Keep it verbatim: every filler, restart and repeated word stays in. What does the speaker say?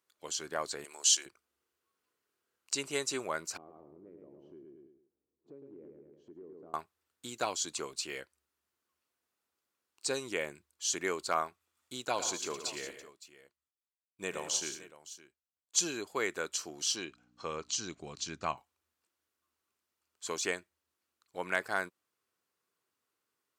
我是廖哲一牧师。今天经文查考的内容是箴言十六章一到十九节。箴言十六章一到十九节，内容是智慧的处事和治国之道。首先，我们来看